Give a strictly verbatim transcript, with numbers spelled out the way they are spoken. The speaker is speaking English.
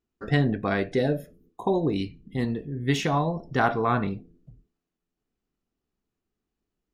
penned by Dev Kohli and Vishal Dadlani.